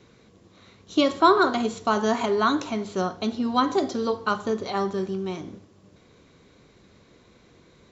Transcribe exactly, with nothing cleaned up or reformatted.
He had found out that his father had lung cancer and he wanted to look after the elderly man